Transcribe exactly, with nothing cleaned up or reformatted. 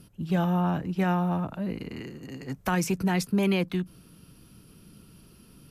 Ja, ja, tai sitten näistä menety,